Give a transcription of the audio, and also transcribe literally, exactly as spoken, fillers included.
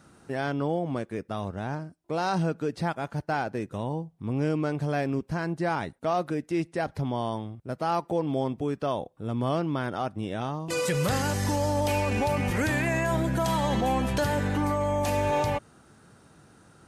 ya no mai ke tao ra kla he ke chak akhata te ko mnge man khlai nu than chai ko ke chi chap thmong la ta kon mon pui to la mon man ot ni ao chma kon mon riang ko mon ta klo